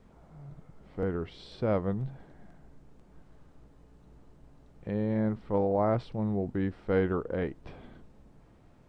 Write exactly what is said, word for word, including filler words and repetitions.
fader seven. And for the last one will be fader eight.